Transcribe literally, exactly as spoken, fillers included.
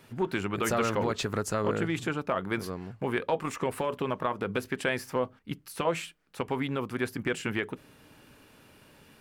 buty, żeby dojść Całe do szkoły. Całe w błocie wracały. Oczywiście, że tak. Więc mówię, oprócz komfortu naprawdę bezpieczeństwo i coś, co powinno w dwudziestym pierwszym wieku